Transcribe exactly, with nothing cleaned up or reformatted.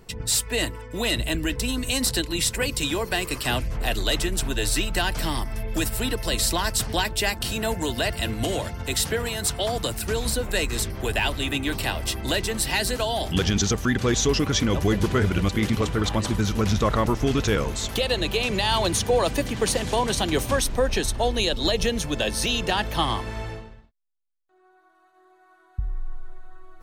Spin, win, and redeem instantly straight to your bank account at legends with a z dot com. With free-to-play slots, blackjack, keno, roulette, and more, experience all the thrills of Vegas without leaving your couch. Legends has it all. Legends is a free-to-play social casino. Void where prohibited. Must be eighteen plus. Play responsibly. Visit legends dot com for full details. Get in the game now and score a fifty percent bonus on your first purchase only at legends with a z dot com.